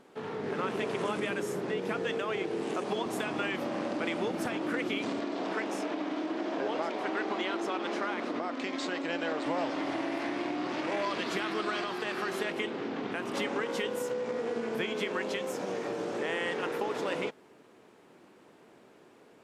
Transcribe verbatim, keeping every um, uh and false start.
And I think he might be able to sneak up there. No, he aborts that move, but he will take Cricky. Crick's yeah, wanting Mark, for grip on the outside of the track. Mark King sneaking in there as well. Oh, the javelin ran off there for a second. That's Jim Richards, the Jim Richards. And unfortunately, he